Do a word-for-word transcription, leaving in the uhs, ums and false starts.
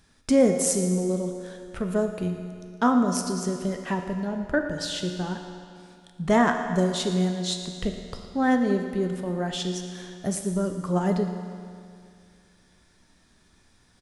did seem a little provoking, almost as if it happened on purpose, she thought. That, though she managed to pick plenty of beautiful rushes as the boat glided